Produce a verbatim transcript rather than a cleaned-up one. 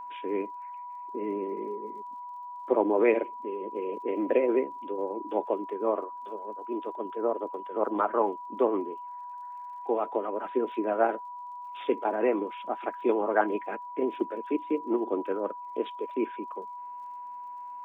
eh, eh, promover eh, eh, en breve do, do contedor, do, do quinto contedor, do contedor marrón, donde coa colaboración cidadá separaremos a fracción orgánica en superficie nun contedor específico